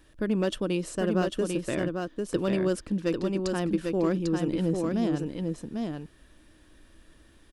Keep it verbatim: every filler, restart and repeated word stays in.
Pretty much what he said about this affair, about this that when he was convicted the time before, he was an innocent man. An innocent man.